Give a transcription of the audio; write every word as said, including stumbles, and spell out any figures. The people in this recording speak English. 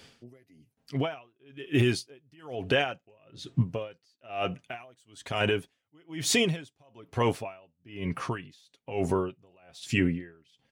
Well, his dear old dad was, but uh, Alex was kind of, we've seen his public profile be increased over the last few years.